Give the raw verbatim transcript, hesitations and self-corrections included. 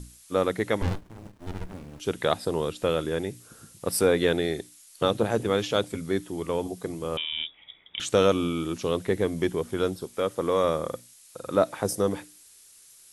لا لا كيكه مع شركه احسن واشتغل يعني. بس يعني انا طول حياتي معلش قاعد في البيت، واللي هو ممكن ما اشتغل شغلانه كده كده من البيت وفريلانس وبتاع، فاللي هو لا حاسس ان انا